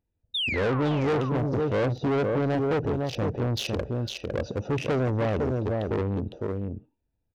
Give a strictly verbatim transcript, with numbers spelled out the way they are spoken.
The organization of the first European Athletics Championship was officially invited to Turin.